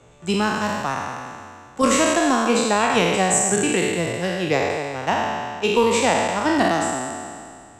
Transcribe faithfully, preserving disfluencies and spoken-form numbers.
दिमागात पुरुषोत्तम मंगेश लाड यांच्या स्मृतिप्रित्यर्थ ही व्याख्यानमाला एकोणीसशे अठ्ठावन्न पासून